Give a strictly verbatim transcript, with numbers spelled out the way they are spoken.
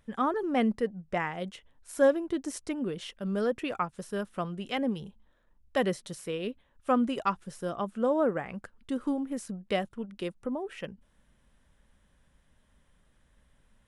an ornamented badge serving to distinguish a military officer from the enemy, that is to say, from the officer of lower rank to whom his death would give promotion.